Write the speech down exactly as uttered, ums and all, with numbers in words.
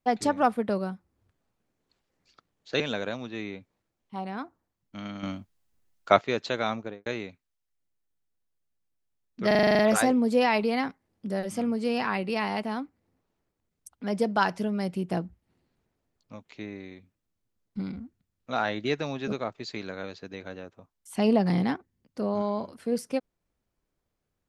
अच्छा कि प्रॉफिट होगा। सही लग रहा है मुझे ये। है ना। हम्म। काफी अच्छा काम करेगा ये। तो दरअसल ट्राई। मुझे आइडिया ना दरअसल हम्म। मुझे ये आइडिया आया था, मैं जब बाथरूम में थी तब। ओके। हम्म। मतलब आइडिया तो मुझे तो तो काफी सही लगा वैसे देखा जाए तो। सही लगा है ना। हम्म। तो फिर उसके